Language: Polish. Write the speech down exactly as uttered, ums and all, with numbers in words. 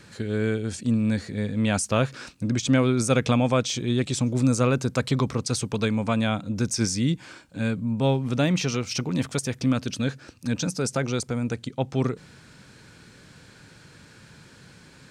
w innych miastach. Gdybyście miały zareklamować, jakie są główne zalety takiego procesu podejmowania decyzji, bo wydaje mi się, że szczególnie w kwestiach klimatycznych często jest tak, że jest pewien taki opór